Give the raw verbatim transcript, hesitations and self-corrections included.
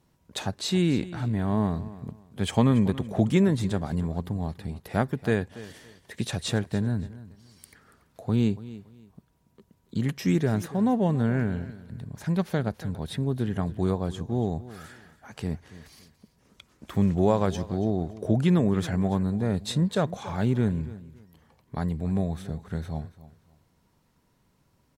자취하면 근데 저는 근데 또 고기는 진짜 많이 먹었던 것 같아요. 대학교 때 특히 자취할 때는 거의 일주일에 한 서너 번을 이제 뭐 삼겹살 같은 거 친구들이랑 모여가지고 이렇게 돈 모아가지고 고기는 오히려 잘 먹었는데 진짜 과일은 많이 못 먹었어요. 그래서